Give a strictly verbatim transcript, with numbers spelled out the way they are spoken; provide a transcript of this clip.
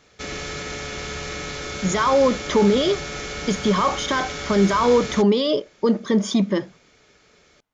São Tomé ist die Hauptstadt von São Tomé und Príncipe.